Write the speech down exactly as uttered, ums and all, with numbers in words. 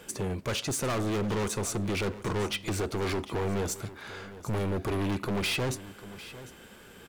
Почти сразу я бросился бежать прочь из этого жуткого места. К моему превеликому счастью,